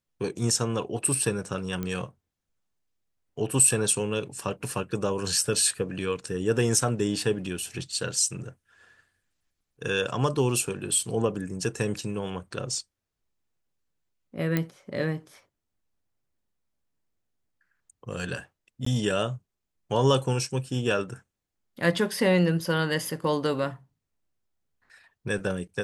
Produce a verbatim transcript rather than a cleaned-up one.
Böyle insanlar otuz sene tanıyamıyor. otuz sene sonra farklı farklı davranışlar çıkabiliyor ortaya. Ya da insan değişebiliyor süreç içerisinde. Ee, ama doğru söylüyorsun. Olabildiğince temkinli olmak lazım. Evet, evet. Öyle. İyi ya. Vallahi konuşmak iyi geldi. Ya çok sevindim sana destek olduğuma. Ne demek?